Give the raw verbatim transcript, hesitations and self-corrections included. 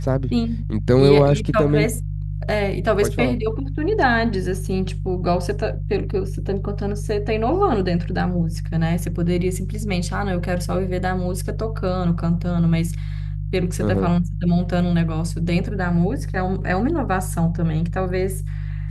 sabe? Sim. Então eu E, acho e que também talvez, é, e talvez pode falar. perder oportunidades, assim, tipo, igual você tá, pelo que você tá me contando, você tá inovando dentro da música, né? Você poderia simplesmente, ah, não, eu quero só viver da música tocando, cantando, mas pelo que você tá Aham. falando, você tá montando um negócio dentro da música, é, um- é uma inovação também, que talvez